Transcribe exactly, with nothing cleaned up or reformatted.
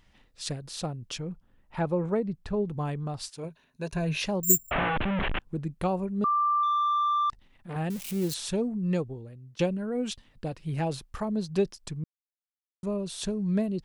said Sancho, "have already told my master that I shall be with the government, and he is so noble and generous that he has promised it to me over so many